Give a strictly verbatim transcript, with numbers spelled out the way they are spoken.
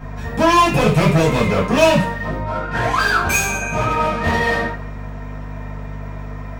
Plop, plop, plop, plop.